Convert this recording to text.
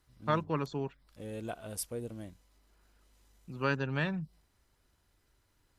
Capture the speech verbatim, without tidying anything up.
هالك مم. ولا ثور؟ إيه لا، سبايدر مان. سبايدر مان.